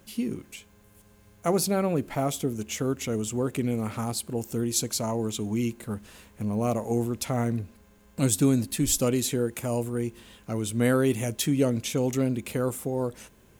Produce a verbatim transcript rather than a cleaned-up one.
huge. I was not only pastor of the church, I was working in a hospital thirty-six hours a week or, and a lot of overtime. I was doing the two studies here at Calvary. I was married, had two young children to care for.